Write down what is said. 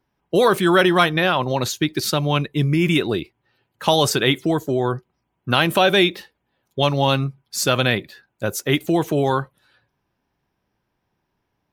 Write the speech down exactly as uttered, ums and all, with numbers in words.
Or if you're ready right now and want to speak to someone immediately, call us at eight four four, nine five eight, one one seven eight. That's eight four four,